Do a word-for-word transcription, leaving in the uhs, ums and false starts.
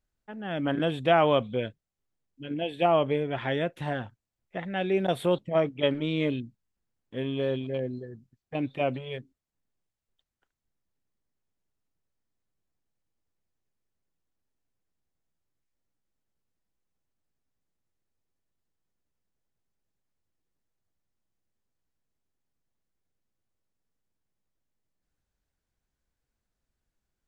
انا ملناش دعوة ب ملناش دعوة ب- بحياتها. احنا لينا صوتها الجميل اللي اللي بنستمتع بيه.